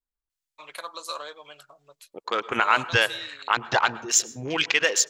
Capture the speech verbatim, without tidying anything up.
المكان بلازا قريبة منها عامة. ك- كنا عند عند عند عند اسم مول كده اسمه